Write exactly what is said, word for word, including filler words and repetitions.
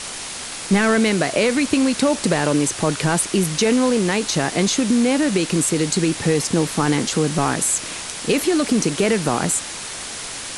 Now remember, everything we talked about on this podcast is general in nature and should never be considered to be personal financial advice. If you're looking to get advice,